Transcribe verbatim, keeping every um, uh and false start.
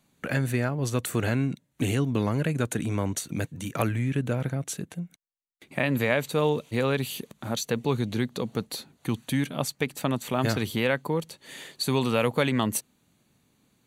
N V A, was dat voor hen heel belangrijk dat er iemand met die allure daar gaat zitten? Ja, N V A heeft wel heel erg haar stempel gedrukt op het cultuuraspect van het Vlaamse ja. regeerakkoord. Ze wilden daar ook wel iemand